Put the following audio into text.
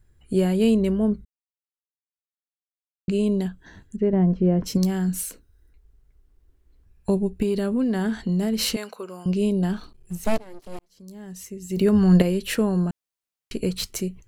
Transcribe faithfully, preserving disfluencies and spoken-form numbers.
yayo einemu ina z'erangi ya kinyaatsi. Obupiira buna narishi enkorongo ina z'erangi ya kinyaatsi ziri omunda y'ekyoma ekiti.